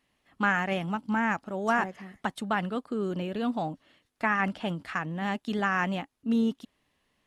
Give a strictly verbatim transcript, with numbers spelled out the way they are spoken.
มาแรงมากๆเพราะว่าปัจจุบันก็คือในเรื่องของการแข่งขันนะคะกีฬาเนี่ยมี